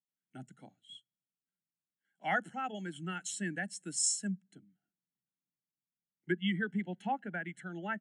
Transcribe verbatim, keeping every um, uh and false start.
not the cause. Our problem is not sin. That's the symptom. But you hear people talk about eternal life.